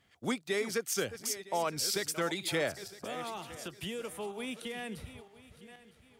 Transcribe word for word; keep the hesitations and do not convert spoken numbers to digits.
Weekdays at six on six thirty C H E D. Oh, it's a beautiful weekend.